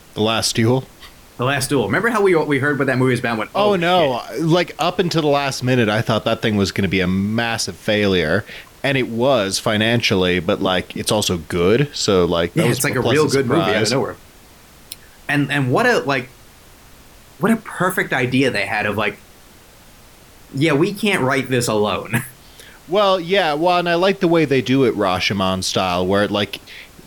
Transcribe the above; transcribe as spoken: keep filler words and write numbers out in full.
The Last Duel. The Last Duel. Remember how we we heard what that movie was about? Went, oh, oh no. Shit. Like, up until the last minute, I thought that thing was going to be a massive failure. And it was financially, but, like, it's also good. So, like, that yeah, was it's like a real good surprise. Movie out of nowhere. And, and what a, like, what a perfect idea they had of, like, yeah, we can't write this alone. Well, yeah. Well, and I like the way they do it Rashomon style, where, like,